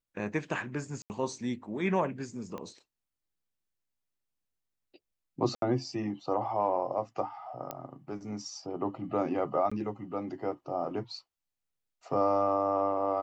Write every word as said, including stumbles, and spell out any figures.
آآ تفتح الbusiness الخاص ليك، وإيه نوع الbusiness ده أصلًا؟ بُص، أنا نِفْسي بصراحة أفتح business local brand، يبقى عندي local brand كده بتاع لبس. ف